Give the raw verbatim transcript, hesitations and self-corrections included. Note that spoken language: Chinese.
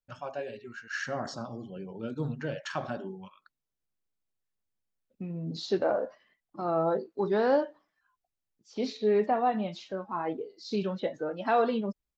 的话大概也就是十二三欧左右，我觉得跟我们这也差不太多。嗯，是的，呃，我觉得其实在外面吃的话也是一种选择。你还有另一种